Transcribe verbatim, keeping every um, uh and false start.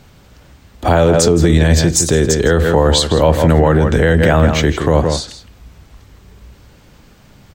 Pilots of the United States Air Force were often awarded the Air Gallantry Cross.